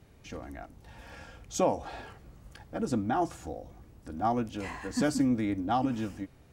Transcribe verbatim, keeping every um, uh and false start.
showing up. So that is a mouthful, the knowledge of assessing the knowledge of